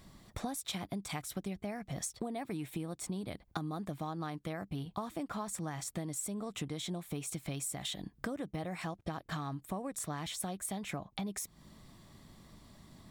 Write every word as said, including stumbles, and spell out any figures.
Plus, chat and text with your therapist whenever you feel it's needed. A month of online therapy often costs less than a single traditional face-to-face session. Go to betterhelp.com forward slash Psych Central and experience